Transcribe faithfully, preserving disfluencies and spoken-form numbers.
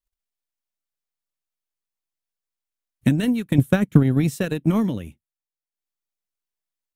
And then you can factory reset it normally.